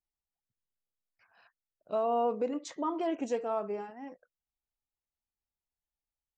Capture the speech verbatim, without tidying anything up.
Aa, benim çıkmam gerekecek abi yani.